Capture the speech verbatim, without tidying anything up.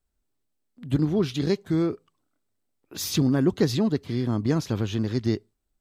de nouveau, je dirais que si on a l'occasion d'acquérir un bien, cela va générer des